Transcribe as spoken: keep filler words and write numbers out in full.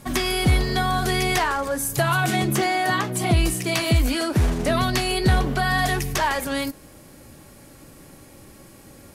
I didn't know that I was starving till I tasted you. Don't need no butterflies when